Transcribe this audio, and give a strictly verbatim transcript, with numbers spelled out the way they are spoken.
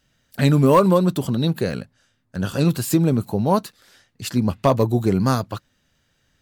היינו מאוד מאוד מתוכננים כאלה. אנחנו היינו טסים למקומות, יש לי מפה בגוגל מאפ,